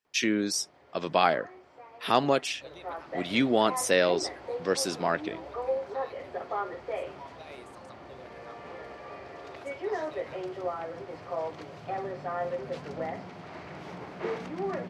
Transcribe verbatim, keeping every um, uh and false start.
shoes of a buyer. How much would you want sales versus marketing? Did you know that Angel Island is called the Ellis Island of the West? If you were